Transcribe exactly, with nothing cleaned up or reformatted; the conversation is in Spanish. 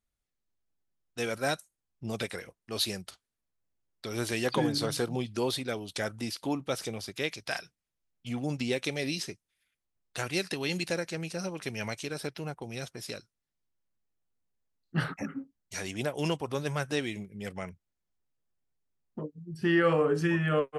De verdad, no te creo, lo siento. Entonces ella comenzó a Sí, ser muy dócil, a buscar disculpas, que no sé qué, qué tal. Y hubo un día que me dice, Gabriel, te voy a invitar aquí a mi casa porque mi mamá quiere hacerte una comida especial. Y adivina, uno por dónde es más débil, mi hermano. sí, o- sí, Por, o-